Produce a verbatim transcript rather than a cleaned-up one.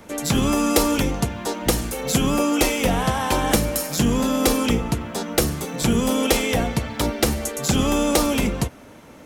Julie, Julia, Julie, Julia, Julie.